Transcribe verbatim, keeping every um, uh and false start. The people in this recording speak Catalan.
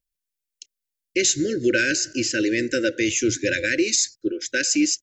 És molt voraç i s'alimenta de peixos gregaris, crustacis